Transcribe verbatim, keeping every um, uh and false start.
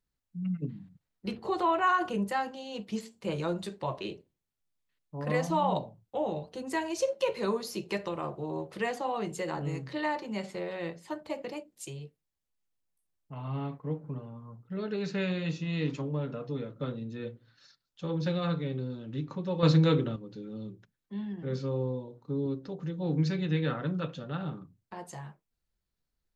음. 리코더랑 굉장히 비슷해, 연주법이. 그래서, 어, 어, 굉장히 쉽게 배울 수 있겠더라고. 그래서 이제 나는 음. 클라리넷을 선택을 했지. 아, 그렇구나. 클라리넷이 정말 나도 약간 이제 처음 생각하기에는 리코더가 생각이 나거든. 음, 그래서 그 또 그리고 음색이 되게 아름답잖아. 맞아.